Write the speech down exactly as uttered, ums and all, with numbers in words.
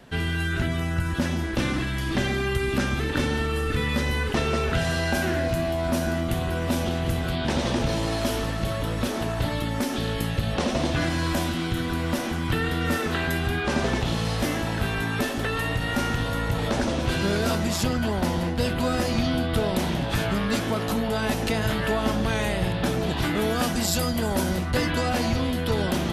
Ho bisogno del tuo aiuto, di qualcuno accanto a me. Ho bisogno del tuo aiuto.